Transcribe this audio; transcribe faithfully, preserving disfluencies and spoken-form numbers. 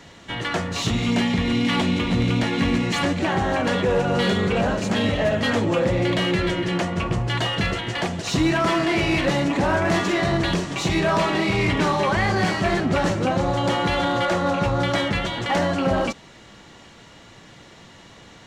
She's the kind of girl who loves me every way. She don't need encouraging, she don't need no anything but love.